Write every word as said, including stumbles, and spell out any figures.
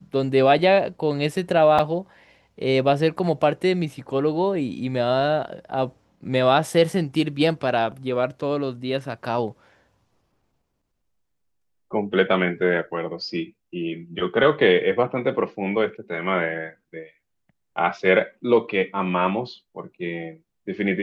donde vaya con ese trabajo, eh, va a ser como parte de mi psicólogo y, y me va a, me va a hacer sentir bien para llevar todos los días a cabo. Completamente de acuerdo, sí. Y yo creo que es bastante profundo este tema de, de hacer lo que amamos, porque definitivamente